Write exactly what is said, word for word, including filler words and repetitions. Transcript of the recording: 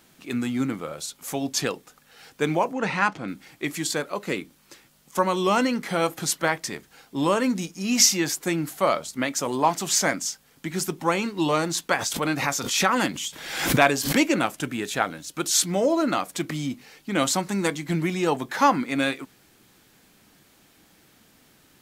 in the universe, full tilt, then what would happen if you said, okay, from a learning curve perspective, learning the easiest thing first makes a lot of sense, because the brain learns best when it has a challenge that is big enough to be a challenge, but small enough to be, you know, something that you can really overcome in a